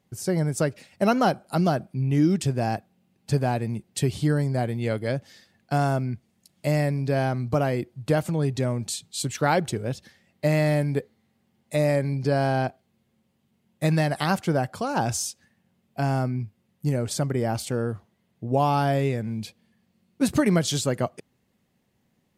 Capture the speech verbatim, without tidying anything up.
This thing, and it's like, and I'm not, I'm not new to that, to that, and to hearing that in yoga, um, and um, but I definitely don't subscribe to it, and and uh, and then after that class, um, you know, somebody asked her why, and it was pretty much just like a,